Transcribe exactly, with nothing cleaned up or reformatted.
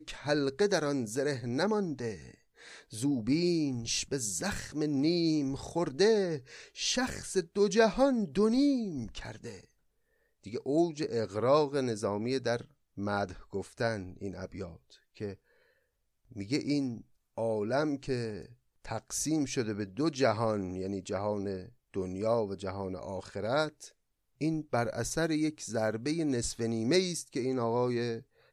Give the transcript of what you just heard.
حلقه در آن زره نمانده. زوبینش به زخم نیم خورده، شخص دو جهان دو نیم کرده. دیگه اوج اغراق نظامی در مدح گفتن این ابیات که میگه این عالم که تقسیم شده به دو جهان، یعنی جهان دنیا و جهان آخرت، این بر اثر یک ضربه نصف نیمه است که این آقای